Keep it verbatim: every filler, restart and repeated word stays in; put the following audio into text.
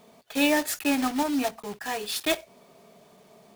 低圧計の門脈を介して